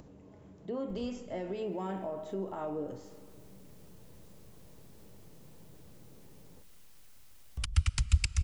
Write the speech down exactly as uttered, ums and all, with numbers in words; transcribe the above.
Do this every one or two hours.